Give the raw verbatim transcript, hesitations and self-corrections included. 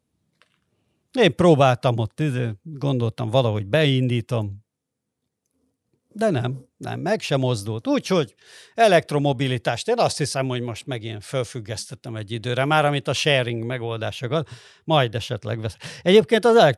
Én próbáltam ott, gondoltam valahogy beindítom, de nem, nem, meg sem mozdult. Úgyhogy elektromobilitást, én azt hiszem, hogy most megint felfüggesztettem egy időre, már amit a sharing megoldásokat, majd esetleg vesz. Egyébként az